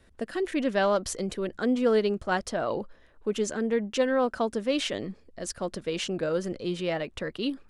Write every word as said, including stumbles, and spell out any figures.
the country develops into an undulating plateau, which is under general cultivation, as cultivation goes in Asiatic Turkey,